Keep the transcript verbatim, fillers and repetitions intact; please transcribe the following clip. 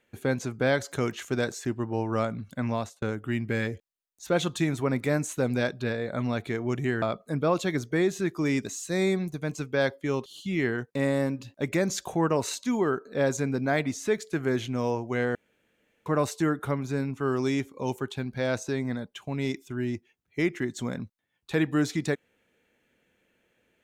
defensive backs coach for that Super Bowl run and lost to Green Bay. Special teams went against them that day, unlike it would here. Uh, and Belichick is basically the same defensive backfield here and against Cordell Stewart as in the ninety-six divisional, where Cordell Stewart comes in for relief, zero for ten passing, and a twenty-eight three Patriots win. Teddy Bruschi, Teddy